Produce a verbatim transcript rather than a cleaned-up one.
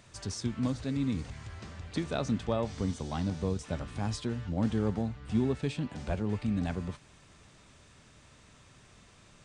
to suit most any need. two thousand twelve brings a line of boats that are faster, more durable, fuel efficient, and better looking than ever before.